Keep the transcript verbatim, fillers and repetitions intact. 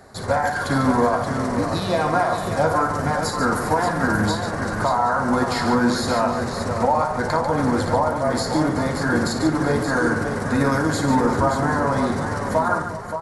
Back to, uh, to the E M F, Everett Metzger Flanders car, which was uh, bought, the company was bought by Studebaker and Studebaker dealers who were primarily farm